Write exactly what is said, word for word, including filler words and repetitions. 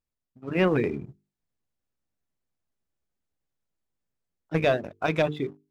Really? I got I got you.